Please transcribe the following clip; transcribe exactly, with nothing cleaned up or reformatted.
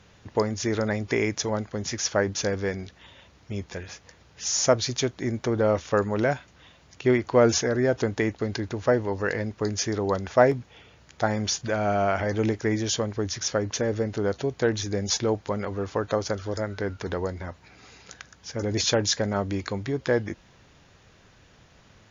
zero point zero nine eight, so one point six five seven meters. Substitute into the formula. Q equals area twenty-eight point three two five over N point zero one five times the hydraulic radius one point six five seven to the two thirds, then slope one over four thousand four hundred to the one half. So the discharge can now be computed.